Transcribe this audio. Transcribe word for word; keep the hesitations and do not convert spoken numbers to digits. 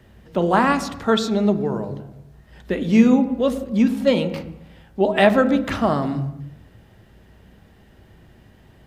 The last person in the world that you will you think will ever become